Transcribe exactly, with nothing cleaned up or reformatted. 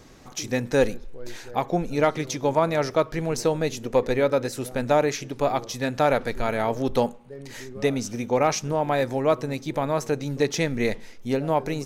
accidentării. Acum, Irakli Cigovani a jucat primul său meci după perioada de suspendare și după accidentarea pe care a avut-o. Demis Grigoraș nu a mai evoluat în echipa noastră din decembrie. El nu a prins